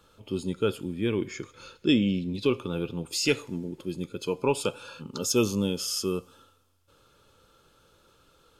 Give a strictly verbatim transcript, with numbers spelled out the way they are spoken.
возникать у верующих, да и не только, наверное, у всех могут возникать вопросы, связанные с